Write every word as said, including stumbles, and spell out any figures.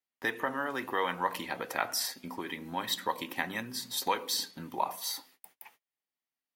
They primarily grow in rocky habitats, including moist rocky canyons, slopes, and bluffs.